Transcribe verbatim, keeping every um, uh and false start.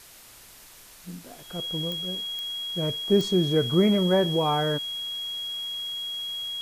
Back up a little bit. That this is a green and red wire.